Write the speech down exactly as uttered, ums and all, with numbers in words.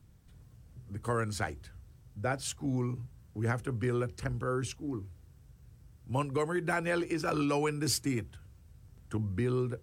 the current site. That school, we have to build a temporary school. Montgomery Daniel is allowing the state to build